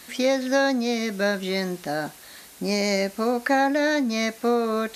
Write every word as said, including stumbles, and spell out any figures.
Jest do nieba wzięta, nie pokala, nie poczęta.